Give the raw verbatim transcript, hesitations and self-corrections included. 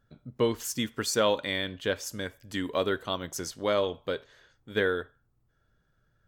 both Steve Purcell and Jeff Smith do other comics as well, but they're